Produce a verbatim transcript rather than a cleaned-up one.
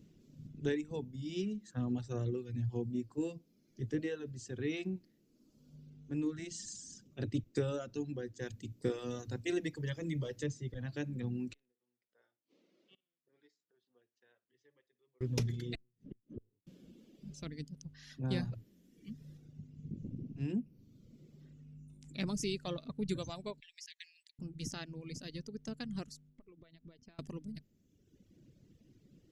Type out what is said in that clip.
dari hobi sama masa lalu kan ya. Hobiku itu dia lebih sering menulis artikel atau membaca artikel, tapi lebih kebanyakan dibaca sih, karena kan nggak mungkin kita nulis terus baca. Biasanya baca dulu baru nulis. Sorry kejatuh. Nah. Ya. Hmm? Emang sih kalau aku juga paham kok, kalau misalkan bisa nulis aja tuh kita kan harus perlu banyak baca, perlu banyak